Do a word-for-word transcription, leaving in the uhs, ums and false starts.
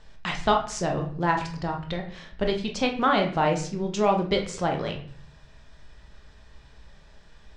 "I thought so," laughed the doctor, "but if you take my advice you will draw the bit slightly."